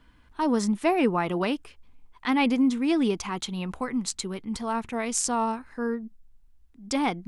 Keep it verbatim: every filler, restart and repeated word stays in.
I wasn't very wide awake, and I didn't really attach any importance to it until after I saw her dead.